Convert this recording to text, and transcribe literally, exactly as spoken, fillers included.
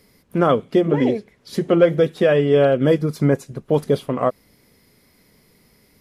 Nou, Kimberly, leuk. Superleuk dat jij uh, meedoet met de podcast van Ar.